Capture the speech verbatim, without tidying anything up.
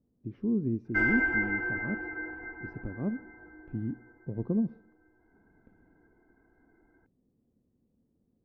des choses et essayer, puis ça rate, et c'est pas grave, puis on recommence.